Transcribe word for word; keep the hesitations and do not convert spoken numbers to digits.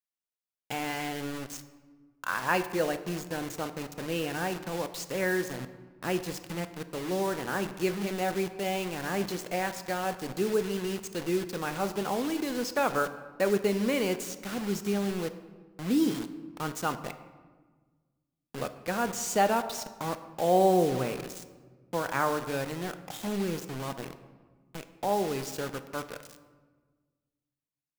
and I feel like he's done something to me, and I go upstairs and I just connect with the Lord, and I give him everything, and I just ask God to do what he needs to do to my husband, only to discover that within minutes, God was dealing with me on something. Look, God's setups are always for our good, and they're always loving. They always serve a purpose.